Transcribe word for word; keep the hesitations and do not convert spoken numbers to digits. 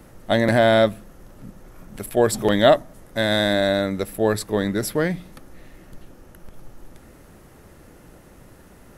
I'm going to have the force going up and the force going this way.